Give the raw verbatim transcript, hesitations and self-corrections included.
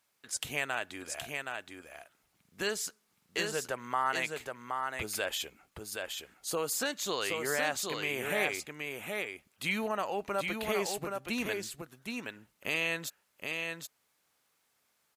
It cannot do that. It cannot do that. This, this is a demonic, is a demonic possession. Possession. So essentially, so you're essentially, asking me, you're hey, asking me, hey, do you want to open up a case open with up the demon? Case with the demon and and